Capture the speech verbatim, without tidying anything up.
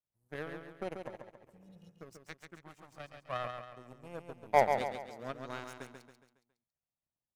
Very critical. Those extra bushels on your farm, you may have been. Oh, one last thing.